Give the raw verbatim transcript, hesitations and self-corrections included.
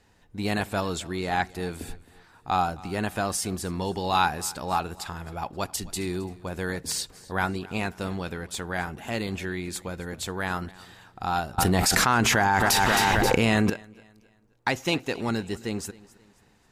The N F L is reactive. Uh, the N F L seems immobilized a lot of the time about what to do, whether it's around the anthem, whether it's around head injuries, whether it's around uh, the next contract. And I think that one of the things that